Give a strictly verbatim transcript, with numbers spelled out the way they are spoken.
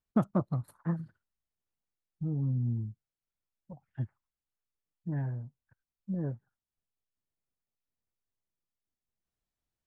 うん。ねえ、ね